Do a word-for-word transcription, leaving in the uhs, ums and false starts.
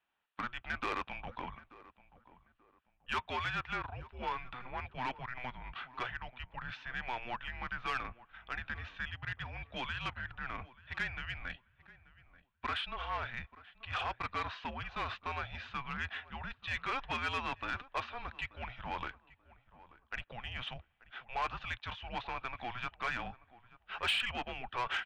प्रदीपने दारातून डोकावलं. या कॉलेजातल्या रूपवान धनवान पोरापोरींमधून काही डोकी पुढे सिनेमा मॉडेलिंग मध्ये जाणं आणि त्यांनी सेलिब्रिटी होऊन कॉलेजला भेट देणं हे काही नवीन नाही. प्रश्न हा आहे की हा प्रकार सवयीचा असतानाही सगळे एवढे चेकळत बघायला जात आहेत असा नक्की कोण हिरो आलाय. आणि कोणी असो, माझंच लेक्चर सुरू असताना त्यानं कॉलेजात काय यावं. अश्शील बाबा मोठा